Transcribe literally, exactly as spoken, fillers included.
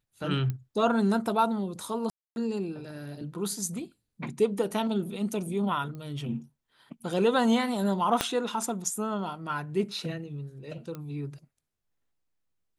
فانت امم. تضطر ان انت بعد ما بتخلص كل ال- البروسيس دي بتبدأ تعمل انترفيو مع المانجر. فغالبا يعني انا ما اعرفش ايه اللي حصل، بس انا ما ما عدتش يعني من الانترفيو ده.